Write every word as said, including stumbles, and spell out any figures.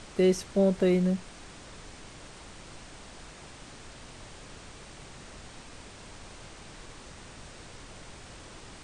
ter esse ponto aí, né?